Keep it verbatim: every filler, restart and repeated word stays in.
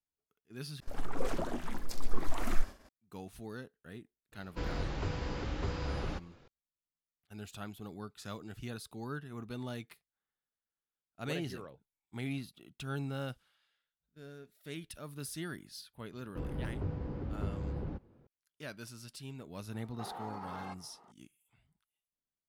this is go for it, right? Kind of a guy. Um, and there's times when it works out, and if he had scored, it would have been like amazing. What a hero. Maybe he's turned the the fate of the series, quite literally, yeah. right? Um, yeah, this is a team that wasn't able to score runs.